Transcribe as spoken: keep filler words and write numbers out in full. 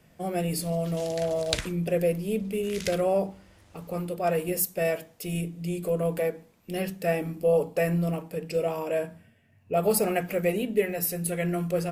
I fenomeni sono imprevedibili, però a quanto pare gli esperti dicono che nel tempo tendono a peggiorare. La cosa non è prevedibile nel senso che non puoi sapere